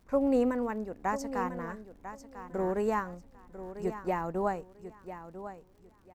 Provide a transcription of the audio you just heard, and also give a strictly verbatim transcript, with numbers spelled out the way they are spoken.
พรุ่งนี้มันวันหยุดราชการนะรู้หรือยังหยุดยาวด้วยหยุดยาวด้วย